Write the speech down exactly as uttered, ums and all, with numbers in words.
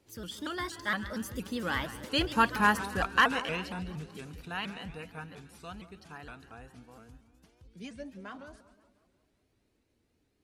Zu Schnuller, Strand und Sticky Rice, dem Podcast für alle Eltern, die mit ihren kleinen Entdeckern ins sonnige Thailand reisen wollen. Wir sind Mamas